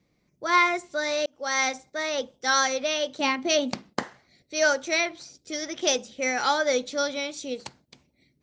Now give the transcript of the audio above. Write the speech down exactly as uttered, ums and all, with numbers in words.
Westlake, Westlake, Dollar Day campaign. Field trips to the kids. Here are all the children's shoes.